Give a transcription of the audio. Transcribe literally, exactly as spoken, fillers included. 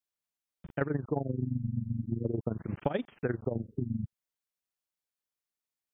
everything's going, there's been some fights, there's been some